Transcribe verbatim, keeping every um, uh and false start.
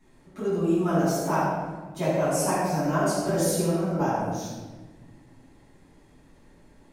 produir malestar, ja que els sacs anals pressionen l'anus.